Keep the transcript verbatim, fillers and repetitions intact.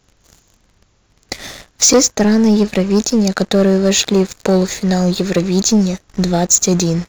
все страны евровидения которые вошли в полуфинал евровидения двадцать один